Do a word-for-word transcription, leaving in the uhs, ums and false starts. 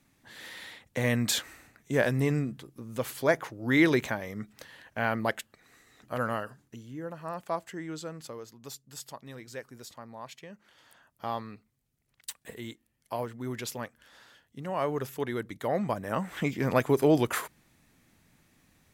And yeah, and then the flack really came, um, like, I don't know, a year and a half after he was in. So it was this this time, nearly exactly this time last year. Um, he, I was, we were just like, you know, I would have thought he would be gone by now. He, like with all the. Cr-